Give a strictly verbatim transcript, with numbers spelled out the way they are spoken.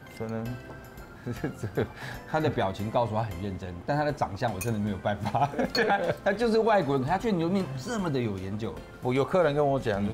可能他的表情告诉他很认真，但他的长相我真的没有办法。他就是外国人，他却牛面这么的有研究。我有客人跟我讲，